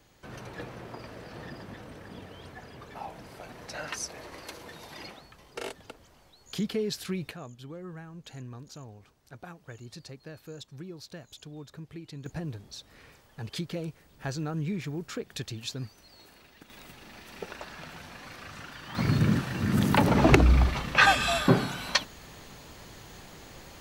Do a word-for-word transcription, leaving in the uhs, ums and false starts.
Oh, fantastic. Kike's three cubs were around ten months old, about ready to take their first real steps towards complete independence, and Kike has an unusual trick to teach them.